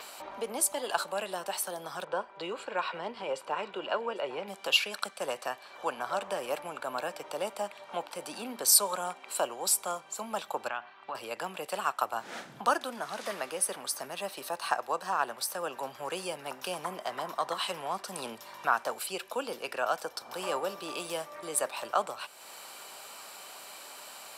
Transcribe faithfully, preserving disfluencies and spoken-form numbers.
بالنسبة للأخبار اللي هتحصل النهاردة، ضيوف الرحمن هيستعدوا لأول أيام التشريق الثلاثة، والنهاردة يرموا الجمرات الثلاثة مبتدئين بالصغرى فالوسطى ثم الكبرى وهي جمرة العقبة. برضو النهاردة المجازر مستمرة في فتح أبوابها على مستوى الجمهورية مجانا أمام أضاحي المواطنين مع توفير كل الإجراءات الطبية والبيئية لذبح الأضاحي.